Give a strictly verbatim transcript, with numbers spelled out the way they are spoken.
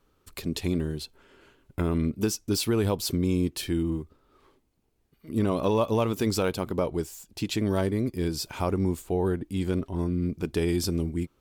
containers. Um, this this really helps me to, you know, a lot, a lot of the things that I talk about with teaching writing is how to move forward even on the days and the week